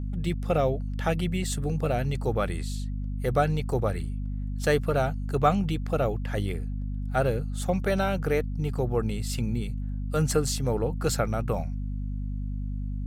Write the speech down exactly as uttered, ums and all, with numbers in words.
दिपफोराव थागिबि सुबुंफोरा निक'बारीस, एबा निक'बारी, जायफोरा गोबां दिपफोराव थायो आरो शम्पेना ग्रेट निक'बरनि सिंनि ओनसोलसिमावल' गोसारना दं।